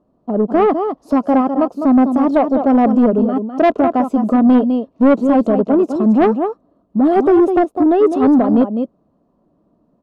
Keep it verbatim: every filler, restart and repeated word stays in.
अरूका सकारात्मक समाचार र उपलब्धिहरू मात्र प्रकाशित गर्ने वेबसाइटहरू पनि छन् र मलाई त यस्ता कुनै छन् भन्ने